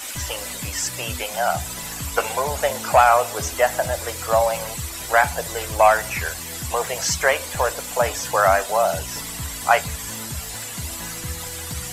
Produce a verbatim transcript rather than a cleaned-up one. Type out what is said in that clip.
seemed to be speeding up. The moving cloud was definitely growing rapidly larger, moving straight toward the place where I was. I